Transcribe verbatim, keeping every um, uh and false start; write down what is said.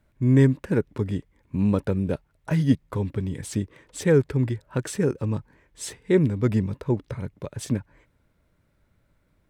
ꯅꯦꯝꯊꯔꯛꯄꯒꯤ ꯃꯇꯝꯗ ꯑꯩꯒꯤ ꯀꯝꯄꯅꯤ ꯑꯁꯤ ꯁꯦꯜ-ꯊꯨꯝꯒꯤ ꯍꯛꯁꯦꯜ ꯑꯃ ꯁꯦꯝꯅꯕꯒꯤ ꯃꯊꯧ ꯇꯥꯔꯛꯄ ꯑꯁꯤꯅ